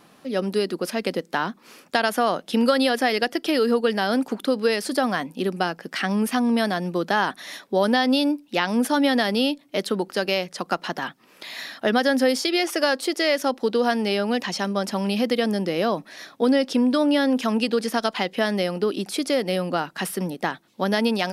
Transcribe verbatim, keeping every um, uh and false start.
염두에 두고 살게 됐다. 따라서 김건희 여사 일가 특혜 의혹을 낳은 국토부의 수정안, 이른바 그 강상면 안보다 원안인 양서면 안이 애초 목적에 적합하다. 얼마 전 저희 씨비에스가 취재해서 보도한 내용을 다시 한번 정리해드렸는데요. 오늘 김동연 경기도지사가 발표한 내용도 이 취재 내용과 같습니다. 원안인 양